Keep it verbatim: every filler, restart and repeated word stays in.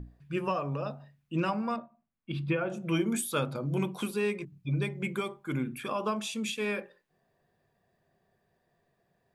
bir varlığa inanma ihtiyacı duymuş zaten. Bunu kuzeye gittiğinde bir gök gürültüyor. Adam şimşeğe